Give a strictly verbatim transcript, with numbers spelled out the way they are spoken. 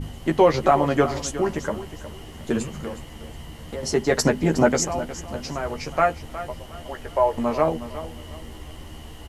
И тоже там он идет с пультиком. Если текст написан, написал, начинаю его читать, пультик паузу нажал.